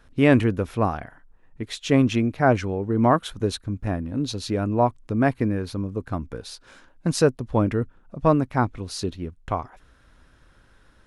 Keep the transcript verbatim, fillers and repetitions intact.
He entered the flyer, exchanging casual remarks with his companions as he unlocked the mechanism of the compass and set the pointer upon the capital city of Tarth.